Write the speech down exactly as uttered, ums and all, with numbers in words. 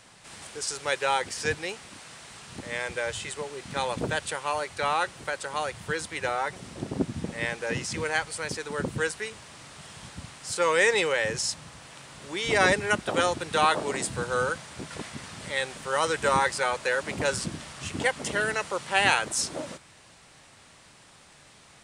This is my dog Sydney, and uh, she's what we'd call a fetchaholic dog, fetchaholic frisbee dog. And uh, you see what happens when I say the word frisbee? So anyways, we uh, ended up developing dog booties for her and for other dogs out there because she kept tearing up her pads.